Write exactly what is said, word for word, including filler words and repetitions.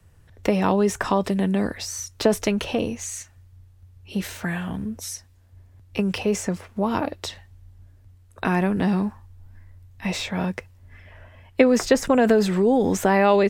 They always called in a nurse, just in case. He frowns. In case of what? I don't know. I shrug. It was just one of those rules I always